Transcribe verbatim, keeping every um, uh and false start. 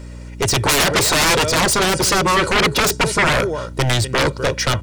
It's a great episode. It's also an episode we recorded just before the news broke that Trump